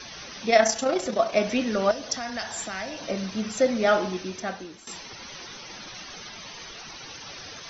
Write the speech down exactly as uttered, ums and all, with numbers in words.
There are stories about Adrin Loi, Tan Lak Sai, and Vincent Liao in the database.